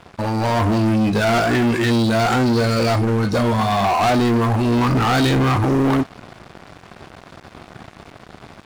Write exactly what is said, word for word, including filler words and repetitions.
والله من داء إلا أنزل له دواء علمه من علمه